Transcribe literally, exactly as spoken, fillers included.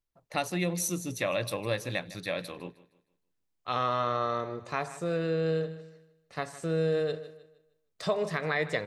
它是用四只脚来走路还是两只脚来走路？啊、它是它是通常来讲，